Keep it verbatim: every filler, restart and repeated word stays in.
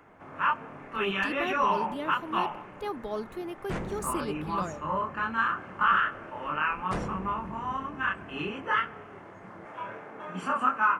এবাৰ বল দিয়াৰ সময়ত তেওঁ বলটো এনেকৈ কিয় চেলেকি লয়?